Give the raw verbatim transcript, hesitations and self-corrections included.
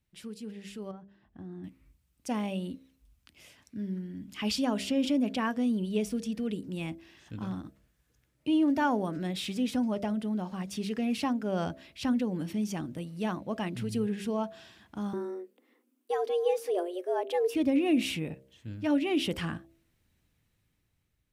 处就是说，嗯、呃，在嗯还是要深深的扎根于耶稣基督里面啊、呃，运用到我们实际生活当中的话，其实跟上个上周我们分享的一样，我感触就是说，嗯、呃，要对耶稣有一个正确的认识，要认识他。